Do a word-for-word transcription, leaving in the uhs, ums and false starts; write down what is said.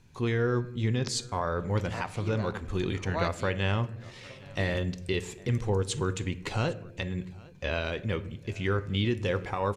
Clear units are, more than half of them are completely turned off right now. And if imports were to be cut and, uh, you know, if Europe needed their power